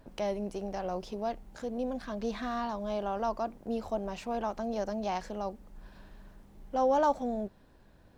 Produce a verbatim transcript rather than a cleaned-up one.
แกจริงๆแต่เราคิดว่าคือนี่มันครั้งที่ห้าแล้วไงแล้วเราก็มีคนมาช่วยเราตั้งเยอะตั้งแยะคือเราเราว่าเราคง